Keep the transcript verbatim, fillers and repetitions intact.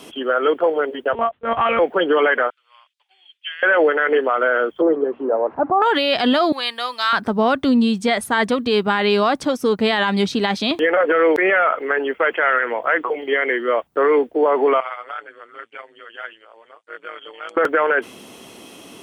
စီမံလုပ်ထုတ်ဝင်ပြီးတော့အားလုံးဖွင့်ပြောလိုက်တာကျတဲ့ဝန်ထမ်းတွေမှာလည်းစိုးရိမ်နေရှိတာပေါ့အကိုတို့တွေအလုပ်ဝင်တော့ကသဘောတူညီချက်စာချုပ်တွေဘာတွေရောချုပ်ဆိုခဲ့ရတာမျိုးရှိလားရှင်ဒီတော့ကျွန်တော်တို့ပေးရ manufacturing ပေါ့အဲ့ company ကနေပြီးတော့ကျွန်တော်တို့ကိုကာကိုလာကနေပြီးလွှဲပြောင်းပြီးတော့ရယူတာပေါ့နော်လွှဲပြောင်းလုပ်ငန်းလွှဲပြောင်းတဲ့